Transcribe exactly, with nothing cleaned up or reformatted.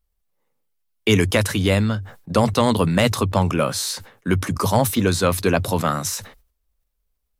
Et le quatrième, d'entendre Maître Pangloss, le plus grand philosophe de la province,